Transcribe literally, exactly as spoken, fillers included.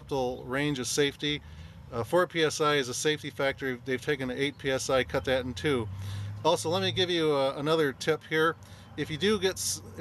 range of safety. Uh, four P S I is a safety factor. They've taken the eight P S I, cut that in two. Also, let me give you uh, another tip here. If you do get